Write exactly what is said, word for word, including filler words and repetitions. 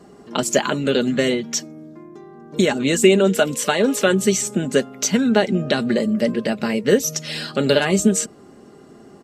aus der anderen Welt. Ja, wir sehen uns am zweiundzwanzigsten September in Dublin, wenn du dabei bist, und reisen